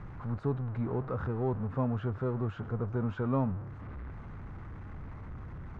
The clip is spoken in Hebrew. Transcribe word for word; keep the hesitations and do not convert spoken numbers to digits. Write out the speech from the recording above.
קבוצות פגיעות אחרות. מופר משה פרדו שכתבתנו שלום.